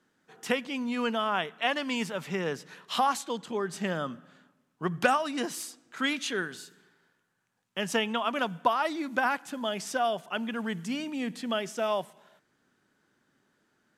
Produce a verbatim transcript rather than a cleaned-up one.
taking you and I, enemies of his, hostile towards him, rebellious creatures, and saying, no, I'm going to buy you back to myself. I'm going to redeem you to myself.